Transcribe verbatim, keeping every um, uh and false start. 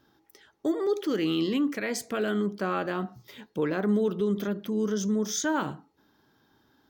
Un muturin l'increspa la nutada, po l'armur d'un trattur smursà.